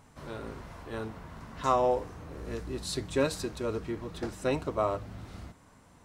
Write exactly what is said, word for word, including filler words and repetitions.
uh, and how it, it's suggested to other people to think about